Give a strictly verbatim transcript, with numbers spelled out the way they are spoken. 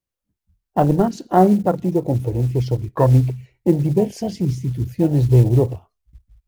Además, ha impartido conferencias sobre cómic en diversas instituciones de Europa.